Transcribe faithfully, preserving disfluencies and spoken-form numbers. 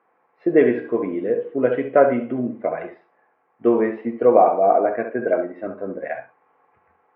Sede vescovile fu la città di Dumfries, dove si trovava la cattedrale di Sant'Andrea.